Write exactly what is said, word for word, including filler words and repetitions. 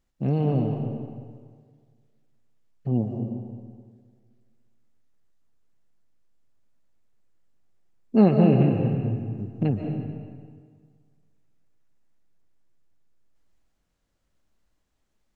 うん。うん。うん、うん、うん、うん、うん。うん。